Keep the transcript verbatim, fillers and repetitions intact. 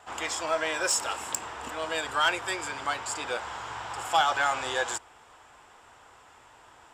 in case you don't have any of this stuff. If you don't have any of the grinding things, then you might just need to, to file down the edges.